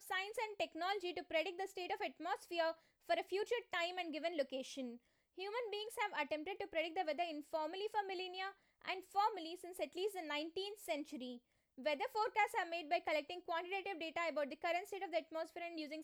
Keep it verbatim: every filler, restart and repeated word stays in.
science and technology to predict the state of atmosphere for a future time and given location. Human beings have attempted to predict the weather informally for millennia and formally since at least the nineteenth century. Weather forecasts are made by collecting quantitative data about the current state of the atmosphere and using